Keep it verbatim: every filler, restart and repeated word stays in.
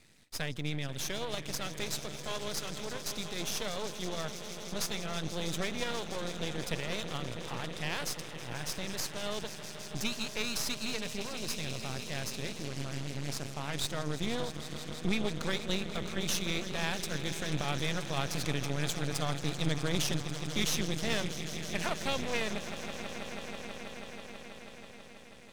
So you can email the show, like us on Facebook, follow us on Twitter, Steve Deace Show. If you are listening on Blaze Radio or later today on the podcast, last name is spelled D E A C E. And if you are listening on the podcast today, if you wouldn't mind leaving us a five-star review, we would greatly appreciate that. Our good friend Bob Vanderplots is going to join us. We're going to talk the immigration issue with him. And how come when